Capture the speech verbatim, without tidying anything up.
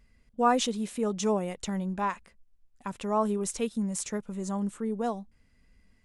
Why should he feel joy at turning back? After all, he was taking this trip of his own free will.